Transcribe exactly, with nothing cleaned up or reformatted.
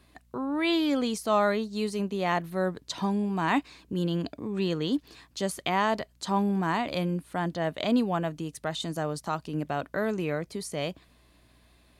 really sorry using the adverb 정말, meaning really. Just add 정말 in front of any one of the expressions I was talking about earlier to say